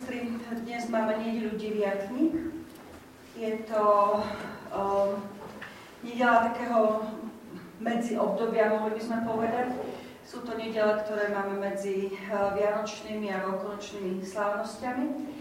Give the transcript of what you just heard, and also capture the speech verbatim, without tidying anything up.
Street dnes máme nedeľu deviatnik. Je to um, nedeľa takého medziobdobia, mohli by sme povedať. Sú to nedeľa, ktoré máme medzi uh, vianočnými a veľkonočnými slávnosťami.